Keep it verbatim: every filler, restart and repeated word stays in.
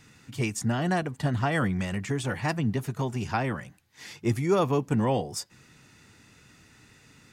indicates nine out of ten hiring managers are having difficulty hiring. If you have open roles,